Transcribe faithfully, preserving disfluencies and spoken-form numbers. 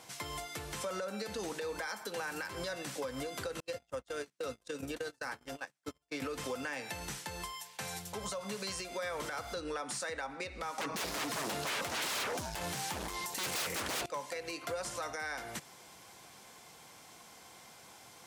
Phần lớn game thủ đều đã từng là nạn nhân của những cơn nghiện trò chơi tưởng chừng như đơn giản nhưng lại cực kỳ lôi cuốn này. Cũng giống như BZWell đã từng làm say đắm biết bao con thì có Candy Crush Saga.